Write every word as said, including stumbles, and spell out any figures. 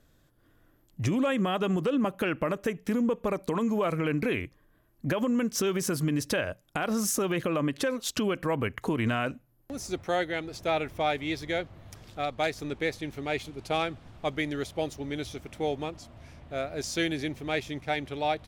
ஜூலை மாதம் முதல் மக்கள் பணத்தை திரும்பப் பெறத் தொடங்குவார்கள் என்று கவர்மெண்ட் சர்வீசஸ் மினிஸ்டர் அரசு சேவைகள் அமைச்சர் ஸ்டூவர்ட் ராபர்ட் கூறினார். This is a program that started five years ago uh, based on the best information at the time. I've been the responsible minister for twelve months. Uh, as soon as information came to light